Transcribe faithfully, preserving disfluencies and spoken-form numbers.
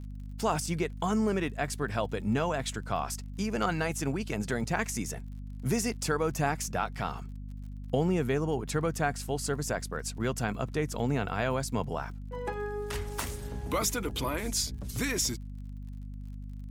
Plus, you get unlimited expert help at no extra cost, even on nights and weekends during tax season. Visit TurboTax dot com. Only available with TurboTax full-service experts. Real-time updates only on iOS mobile app. Busted appliance? This is